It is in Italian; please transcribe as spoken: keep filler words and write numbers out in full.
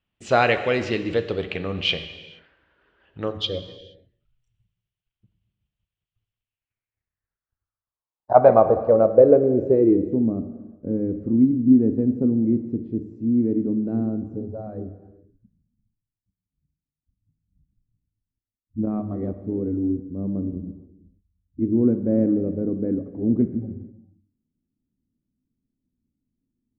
Pensare a quale sia il difetto perché non c'è. Non c'è. Vabbè, ma perché è una bella miniserie, insomma, eh, fruibile, senza lunghezze eccessive, ridondanze, sai. No, ma che attore lui, mamma mia. Il ruolo è bello, è davvero bello. Comunque il più...